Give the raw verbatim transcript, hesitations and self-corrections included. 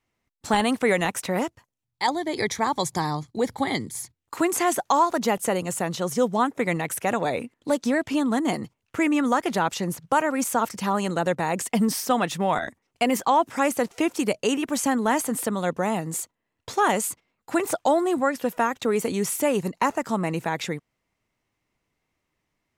Planning for your next trip? Elevate your travel style with Quince. Quince has all the jet-setting essentials you'll want for your next getaway, like European linen, premium luggage options, buttery soft Italian leather bags, and so much more. And is all priced at fifty to eighty percent less than similar brands. Plus, Quince only works with factories that use safe and ethical manufacturing.